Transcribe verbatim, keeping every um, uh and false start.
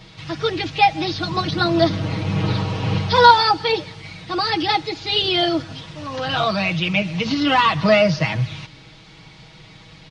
I couldn't have kept this up much longer. Hello, Alfie. Am I glad to see you? Oh, hello there, Jimmy. This is the right place, then.